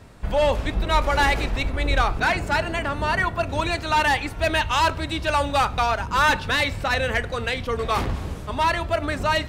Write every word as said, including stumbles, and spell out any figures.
वो इतना बड़ा है कि दिख भी नहीं रहा। गाइस साइरन हेड हमारे ऊपर गोलियां चला रहा है, इस पे मैं आरपीजी चलाऊंगा और आज मैं इस साइरन हेड को नहीं छोड़ूंगा। हमारे ऊपर मिसाइल